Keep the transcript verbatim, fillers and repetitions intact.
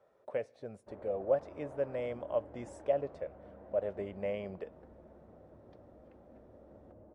questions to go. What is the name of the skeleton? What have they named it?